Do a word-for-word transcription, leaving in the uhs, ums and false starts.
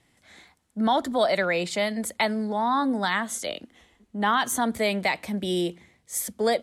multiple iterations and long lasting, not something that can be split